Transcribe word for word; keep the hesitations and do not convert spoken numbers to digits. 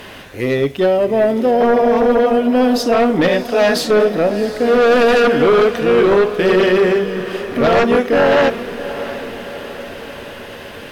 Et qui abandonne sa maîtresse, grand Dieu quelle cruauté, grand Dieu quelle